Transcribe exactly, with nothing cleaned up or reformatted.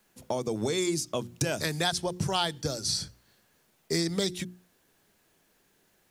are the ways of death. And that's what pride does. It makes you